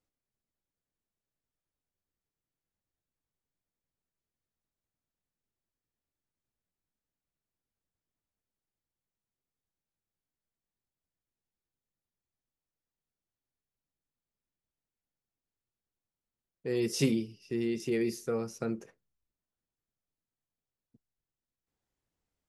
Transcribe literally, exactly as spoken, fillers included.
Eh, sí, sí, sí, he visto bastante.